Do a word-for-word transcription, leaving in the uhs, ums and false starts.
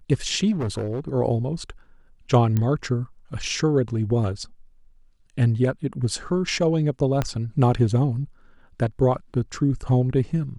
If she was old, or almost, John Marcher assuredly was. And yet it was her showing of the lesson, not his own, that brought the truth home to him.